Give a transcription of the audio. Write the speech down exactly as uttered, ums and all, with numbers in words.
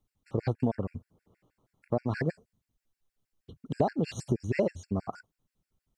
روح اتمرن. فاهمة حاجة؟ لا مش استفزاز، ما